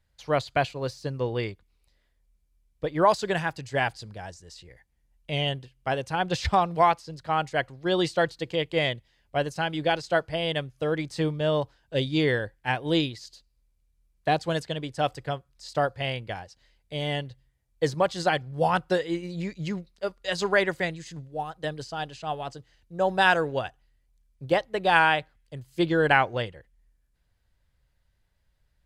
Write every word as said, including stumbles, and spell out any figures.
rush specialists in the league. But you're also going to have to draft some guys this year. And by the time Deshaun Watson's contract really starts to kick in, by the time you got to start paying him thirty-two mil a year at least, that's when it's going to be tough to come start paying guys. And as much as I'd want the you you as a Raider fan, you should want them to sign Deshaun Watson no matter what. Get the guy and figure it out later.